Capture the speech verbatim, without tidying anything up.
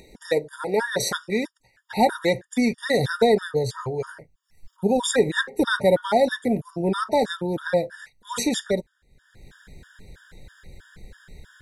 गाना संगीत हर व्यक्ति के हृदय में बसा हुआ है। वो उसे व्यक्त न कर पाए लेकिन गुनगुनाता जरूर है, कोशिश करता